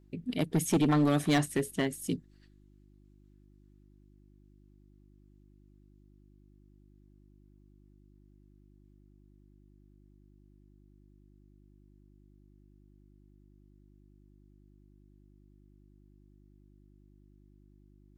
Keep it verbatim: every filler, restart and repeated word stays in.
e questi rimangono fini a se stessi.